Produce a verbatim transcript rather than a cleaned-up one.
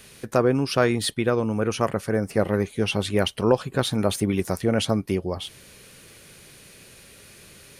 El planeta Venus ha inspirado numerosas referencias religiosas y astrológicas en las civilizaciones antiguas.